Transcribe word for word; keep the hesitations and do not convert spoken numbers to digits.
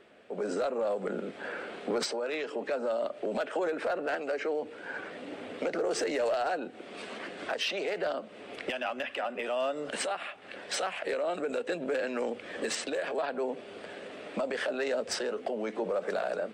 وبالذره وبال... وبالصواريخ وكذا، ومدخول الفرد عنده شو مثل روسيا واقل. هالشيء هذا يعني عم نحكي عن ايران. صح صح ايران بدها تنتبه انه السلاح وحده ما بيخليها تصير قوه كبرى في العالم.